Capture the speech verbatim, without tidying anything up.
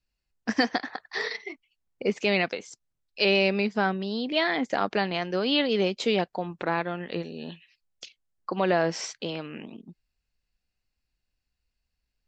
Es que mira, pues, eh, mi familia estaba planeando ir y de hecho ya compraron el, como las, em,